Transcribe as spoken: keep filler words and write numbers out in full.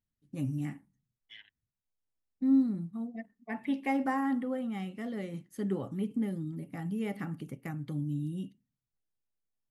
อย่างเงี้ยอืมเพราะวัดวัดพี่ใกล้บ้านด้วยไงก็เลยสะดวกนิดนึงในการที่จะทำกิจกรรมตรงนี้